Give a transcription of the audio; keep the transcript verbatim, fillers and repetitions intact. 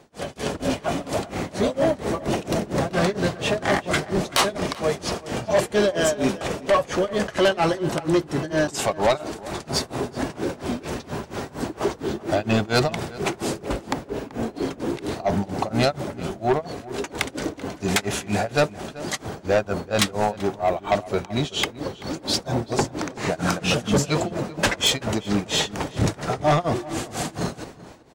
في يعني هنا عشان اقف كويس اقف كده اقف شويه خلال على الانترنت ده اصفر ورق عينيه بيضة عظم مقنير الكورة تلاقي في الهدف الهدف ده اللي هو بيبقى على حرف الريش استنى بس يعني لما تمسكه يشد الريش اه